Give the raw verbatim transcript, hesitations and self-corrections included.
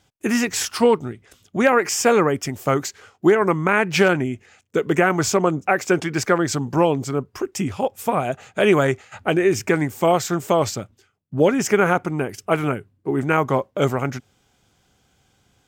It is extraordinary. We are accelerating, folks. We are on a mad journey that began with someone accidentally discovering some bronze in a pretty hot fire. Anyway, and it is getting faster and faster. What is going to happen next? I don't know. But we've now got over one hundred